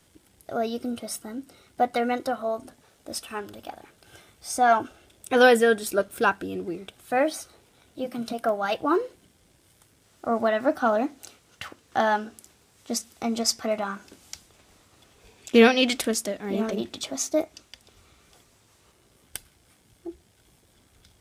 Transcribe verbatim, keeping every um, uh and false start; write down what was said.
well, you can twist them, but they're meant to hold this charm together. So, otherwise they'll just look floppy and weird. First, you can take a white one, or whatever color, um, just and just put it on. You don't need to twist it or anything. You don't need to twist it.